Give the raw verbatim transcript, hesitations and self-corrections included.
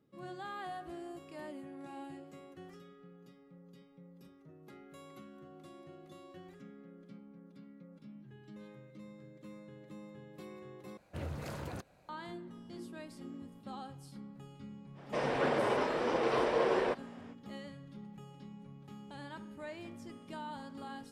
Will I ever get it right? Mind is racing with thoughts, and I prayed to God last